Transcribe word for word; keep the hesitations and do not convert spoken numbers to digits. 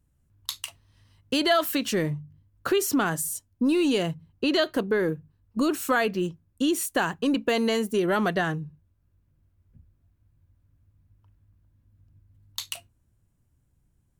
Eid al-Fitr, Christmas, New Year, Eid al-Kabir, Good Friday, Easter, Independence Day, Ramadan.